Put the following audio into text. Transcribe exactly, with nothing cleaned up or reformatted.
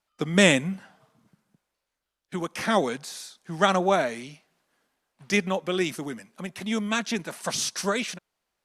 the men who were cowards, who ran away, did not believe the women. I mean, can you imagine the frustration?